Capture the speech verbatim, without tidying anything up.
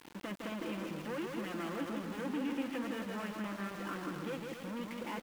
Send in voice memos. We will be using some of those voice memos on this week's